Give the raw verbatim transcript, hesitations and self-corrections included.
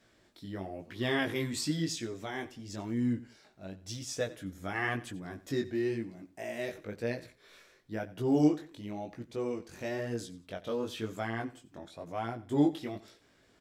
qui ont bien réussi. Sur vingt, ils ont eu euh, dix-sept ou vingt, ou un T B, ou un R peut-être. Il y a d'autres qui ont plutôt treize ou quatorze sur vingt, donc ça va. D'autres qui ont